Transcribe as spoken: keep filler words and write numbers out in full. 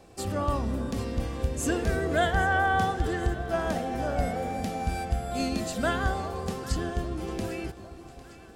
Strong, surrounded by love, each mountain